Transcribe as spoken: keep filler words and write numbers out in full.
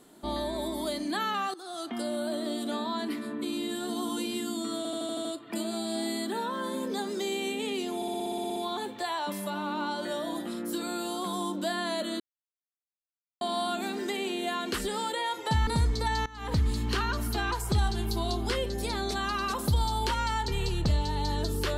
Oh, and I look good on you, you look good on me. Want that follow through better for me. I'm too damn bad at that. How fast loving for a weekend life. Oh, I need effort.